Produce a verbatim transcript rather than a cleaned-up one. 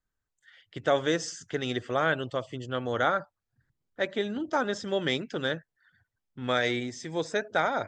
Que talvez, que nem ele falar, ah, não tô afim de namorar, é que ele não tá nesse momento, né? Mas se você tá,